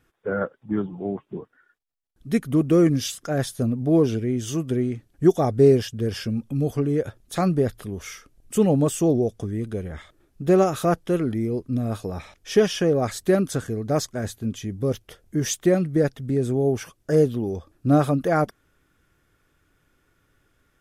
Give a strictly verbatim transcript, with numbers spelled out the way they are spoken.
Dievs būs to. Dik du doinus skästän božri zudri, joka bērs dershim muhli canbetlush. Cuno maso voqvi garah. Dela khater lil nakhlah. Sheshela stentskhil das skästänchi burt. Üstend bet bezwosh edlu. Nachant